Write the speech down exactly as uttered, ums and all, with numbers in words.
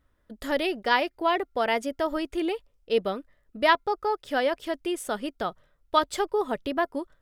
ଯୁଦ୍ଧରେ ଗାଏକ୍ୱାଡ଼ ପରାଜିତ ହୋଇଥିଲେ ଏବଂ ବ୍ୟାପକ କ୍ଷୟକ୍ଷତି ସହିତ ପଛକୁ ହଟିବାକୁ